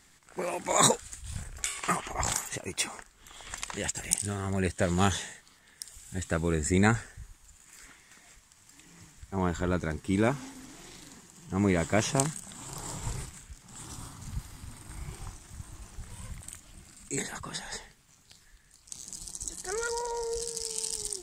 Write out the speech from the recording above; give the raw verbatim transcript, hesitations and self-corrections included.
Vamos para abajo. Vamos para abajo, se ha dicho. Ya está bien, no vamos a molestar más a esta pobrecina. Vamos a dejarla tranquila. Vamos a ir a casa. Y esas cosas. ¡Hasta luego!